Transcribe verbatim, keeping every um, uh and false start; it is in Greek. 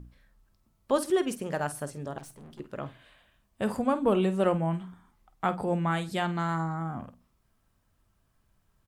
Πώς βλέπεις την κατάσταση τώρα στην Κύπρο? Έχουμε πολύ δρόμο ακόμα για να